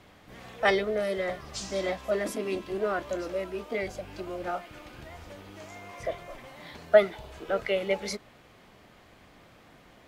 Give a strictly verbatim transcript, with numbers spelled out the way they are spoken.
alumno de la, de la escuela C veintiuno Bartolomé Mitre del séptimo grado. Bueno, lo que le presento